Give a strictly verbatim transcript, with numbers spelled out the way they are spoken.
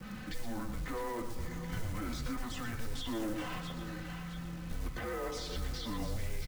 Lord God has demonstrated himself in the past, so